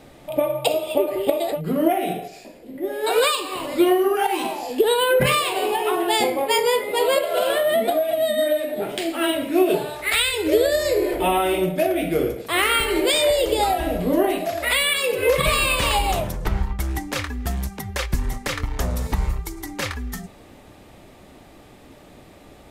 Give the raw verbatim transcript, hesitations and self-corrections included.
Great! Great! Great! Great! I'm good. I'm good. I'm very good. I'm very good. I'm great. I'm great.